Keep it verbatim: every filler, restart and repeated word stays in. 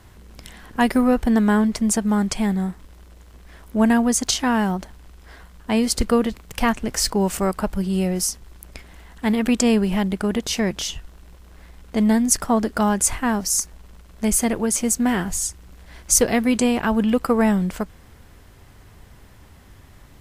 I grew up in the mountains of Montana. When I was a child, I used to go to Catholic school for a couple years, and every day we had to go to church. The nuns called it God's house. They said it was His Mass. So every day I would look around for